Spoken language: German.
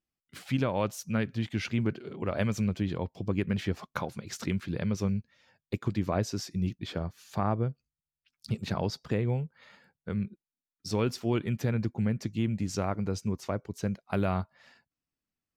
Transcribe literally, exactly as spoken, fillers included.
vielerorts natürlich geschrieben wird, oder Amazon natürlich auch propagiert, Mensch, wir verkaufen extrem viele Amazon Echo Devices in jeglicher Farbe, jeglicher Ausprägung. Ähm, soll es wohl interne Dokumente geben, die sagen, dass nur zwei Prozent aller